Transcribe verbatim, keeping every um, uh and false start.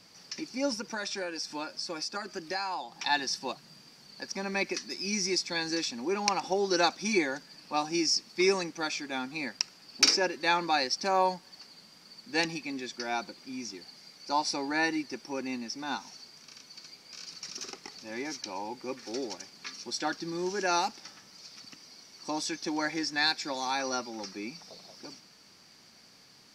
He feels the pressure at his foot, so I start the dowel at his foot. That's going to make it the easiest transition. We don't want to hold it up here while he's feeling pressure down here. We set it down by his toe, then he can just grab it easier. It's also ready to put in his mouth. There you go, good boy. We'll start to move it up, closer to where his natural eye level will be.